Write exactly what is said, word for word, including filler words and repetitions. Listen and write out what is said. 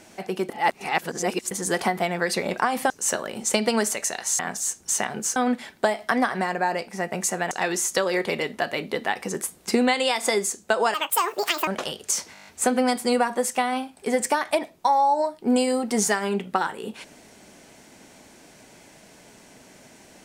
I think it at half of the executives. This is the tenth anniversary of iPhone. Silly. Same thing with six S. Sounds own, but I'm not mad about it because I think seven. I was still irritated that they did that because it's too many S's. But whatever. So the iPhone eight. Something that's new about this guy is it's got an all new designed body.